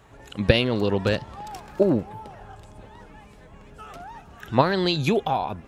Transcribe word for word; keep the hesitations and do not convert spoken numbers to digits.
Bang a little bit. Ooh. Martin Lee, you are a